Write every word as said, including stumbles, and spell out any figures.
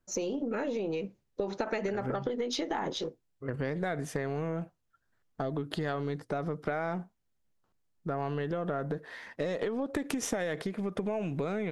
Sim, imagine. O povo tá perdendo a própria identidade. É verdade, isso é uma, algo que realmente tava pra dar uma melhorada. É, eu vou ter que sair aqui que eu vou tomar um banho.